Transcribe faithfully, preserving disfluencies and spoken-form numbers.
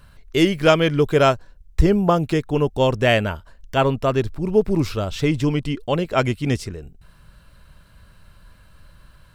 এই গ্রামের লোকেরা থেমবাংকে কোন কর দেয় না, কারণ তাদের পূর্বপুরুষরা সেই জমিটি অনেক আগে কিনেছিলেন।